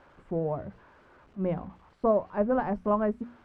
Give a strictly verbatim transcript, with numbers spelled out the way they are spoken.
for male. So I feel like as long as